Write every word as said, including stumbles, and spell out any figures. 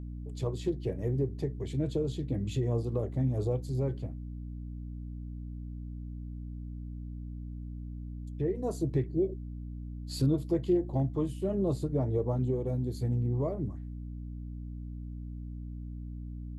çalışırken, evde tek başına çalışırken, bir şey hazırlarken, yazar çizerken. Şey nasıl peki? Sınıftaki kompozisyon nasıl? Yani yabancı öğrenci senin gibi var mı?